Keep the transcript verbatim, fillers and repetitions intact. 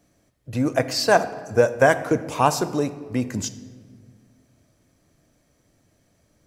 Do you accept that that could possibly be construed?